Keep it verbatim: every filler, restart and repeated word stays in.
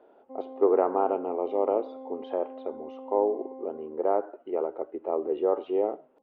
Es programaren aleshores concerts a Moscou, Leningrad i a la capital de Geòrgia,